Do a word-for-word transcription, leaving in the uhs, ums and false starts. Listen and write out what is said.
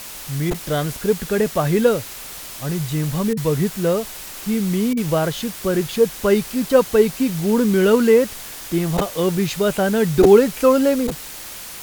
मी ट्रान्स्क्रिप्टकडे पाहिलं आणि जेव्हा मी बघितलं की मी वार्षिक परीक्षेत पैकीच्या पैकी गुण मिळवलेत, तेव्हा अविश्वासानं डोळेच चोळले मी.